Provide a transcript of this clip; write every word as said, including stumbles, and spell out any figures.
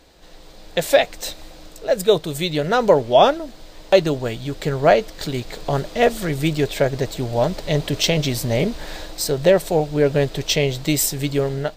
effect. Let's go to video number one. By the way, you can right click on every video track that you want and to change its name. So therefore we are going to change this video